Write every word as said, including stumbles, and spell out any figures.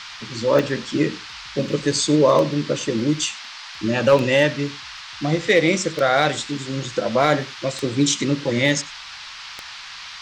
episódio aqui com o professor Aldo Cachelucci, né, da U N E B, uma referência para a área de estudos de trabalho, nosso ouvinte que não conhece.